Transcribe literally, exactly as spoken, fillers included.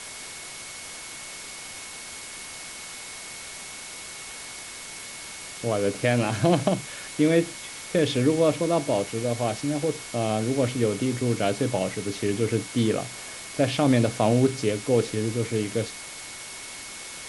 我的天呐，因为确实，如果说到保值的话，新加坡呃，如果是有地住宅，最保值的其实就是地了，在上面的房屋结构其实就是一个